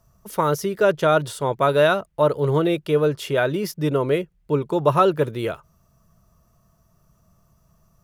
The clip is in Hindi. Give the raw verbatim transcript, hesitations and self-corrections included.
फांसी का चार्ज सौंपा गया, और उन्होंने केवल छियालीस दिनों में, पुल को बहाल कर दिया.